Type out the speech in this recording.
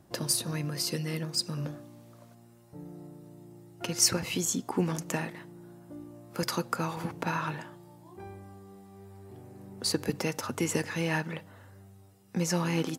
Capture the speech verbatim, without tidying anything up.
tension émotionnelle en ce moment. Qu'elle soit physique ou mentale, votre corps vous parle. Ce peut être désagréable, mais en réalité,